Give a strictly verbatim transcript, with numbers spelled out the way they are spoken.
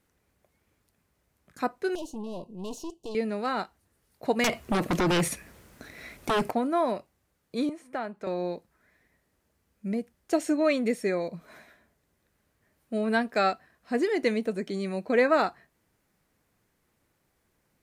カップ飯の飯っていうのは米のことです。で、このインスタントめっちゃすごいんですよ。もうなんか初めて見た時にもうこれは